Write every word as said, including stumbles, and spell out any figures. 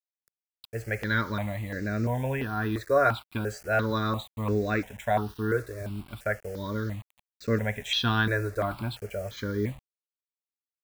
It's making an outline right here. Now, normally I use glass because that allows for the light to travel through it and affect the water and sort of make it shine in the darkness, which I'll show you.